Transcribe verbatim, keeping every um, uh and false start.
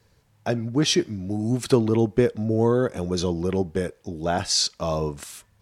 I wish it moved a little bit more and was a little bit less of